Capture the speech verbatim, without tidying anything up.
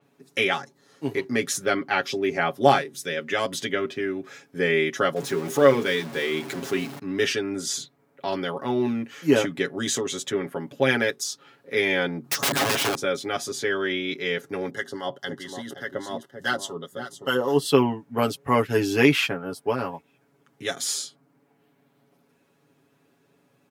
A I. Mm-hmm. It makes them actually have lives. They have jobs to go to. They travel to and fro. They they complete missions on their own yeah. to get resources to and from planets, and missions as necessary. If no one picks them up, N P Cs pick them up, pick that them sort of thing. But it also runs prioritization as well. Yes.